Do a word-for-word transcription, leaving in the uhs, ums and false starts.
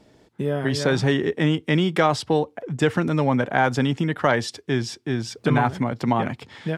Yeah, where he yeah. says, hey, any any gospel different than the one that adds anything to Christ is is demonic. anathema, demonic. Yeah. Yeah.